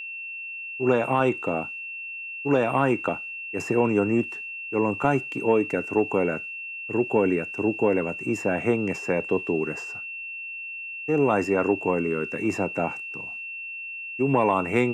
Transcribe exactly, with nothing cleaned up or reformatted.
Tulee aikaa, tulee aika, ja se on jo nyt, jolloin kaikki oikeat rukoilijat, rukoilijat rukoilevat Isää hengessä ja totuudessa. Sellaisia rukoilijoita Isä tahtoo. Jumala on henki.